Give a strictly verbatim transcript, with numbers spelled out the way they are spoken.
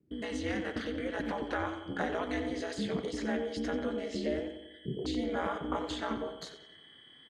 indonésienne attribue l'attentat à l'organisation islamiste indonésienne Jemaah Ansharut.